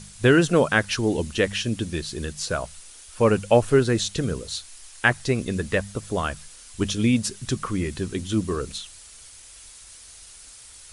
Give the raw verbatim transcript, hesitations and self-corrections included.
There is no actual objection to this in itself, for it offers a stimulus, acting in the depth of life, which leads to creative exuberance.